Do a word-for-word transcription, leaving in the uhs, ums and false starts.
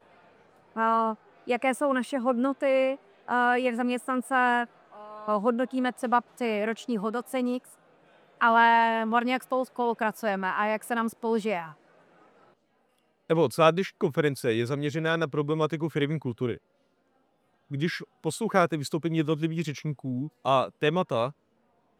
Jaké jsou naše hodnoty, jak zaměstnance hodnotíme třeba při ročních hodnoceních, ale hlavně jak spolu spolupracujeme a jak se nám spolu žije. Nebo celá dnešní konference je zaměřená na problematiku firemní kultury. Když posloucháte vystoupení jednotlivých řečníků a témata,